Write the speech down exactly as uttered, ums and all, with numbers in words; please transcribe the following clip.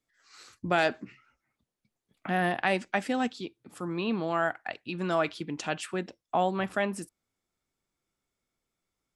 But uh, I I feel like for me more, even though I keep in touch with all my friends, it's